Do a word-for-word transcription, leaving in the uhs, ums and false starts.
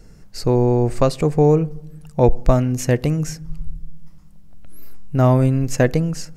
So first of all, open settings. Now in settings,